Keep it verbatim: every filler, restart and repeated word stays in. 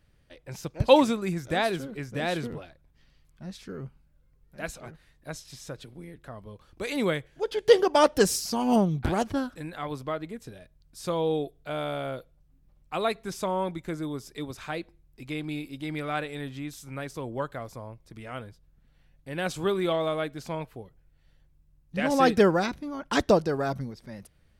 And supposedly his dad is his dad is black. That's true. That's that's, uh, that's just such a weird combo. But anyway, what you think about this song, brother? I, and I was about to get to that. So uh, I like this song because it was it was hype. It gave me it gave me a lot of energy. It's a nice little workout song, to be honest. And that's really all I like this song for. That's you don't like it. Their rapping on? I thought their rapping was fantastic.